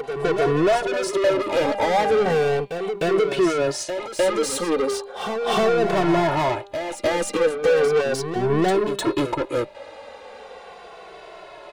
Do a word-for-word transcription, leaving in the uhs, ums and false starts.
the noblest lady in all the land, and the purest, and the sweetest, hung upon my heart, as if there was none to equal it.